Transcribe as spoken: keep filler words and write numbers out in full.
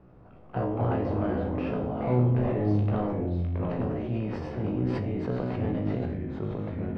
A wise man shall hold his tongue till he sees his opportunity.